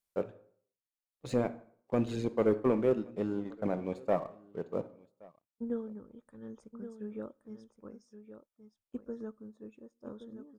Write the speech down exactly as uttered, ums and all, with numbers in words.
Vale. O sea, cuando se separó de Colombia, el, el canal no estaba, ¿verdad? No, no, el canal se construyó después y pues lo construyó Estados Unidos.